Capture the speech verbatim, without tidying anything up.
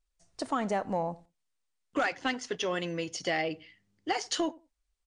to find out more. Greg, thanks for joining me today. Let's talk